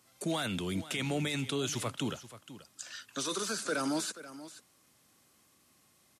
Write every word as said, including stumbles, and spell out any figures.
¿Cuándo? ¿En qué momento de su factura? Nosotros esperamos...